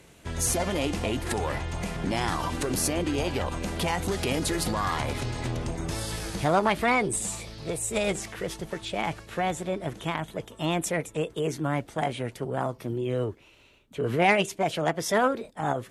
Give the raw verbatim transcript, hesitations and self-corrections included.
seven eight eight four. Now, from San Diego, Catholic Answers Live. Hello, my friends. This is Christopher Check, president of Catholic Answers. It is my pleasure to welcome you to a very special episode of